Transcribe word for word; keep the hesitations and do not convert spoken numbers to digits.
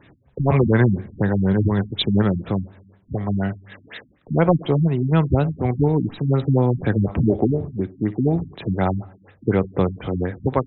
그러면은 제가 면회동에서 지내면서 정말 짧았죠. 한 이 년 반 정도 있으면서 제가 보고 느끼고 제가 그렸던 저의 호박